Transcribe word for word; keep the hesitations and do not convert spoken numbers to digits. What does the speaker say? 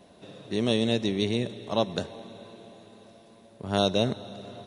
بما ينادي به ربه، وهذا